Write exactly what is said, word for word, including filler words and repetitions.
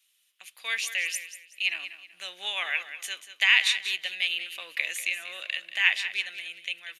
Of course, there's, you know, the war. So that should be the main focus, you know, and that should be the main thing we're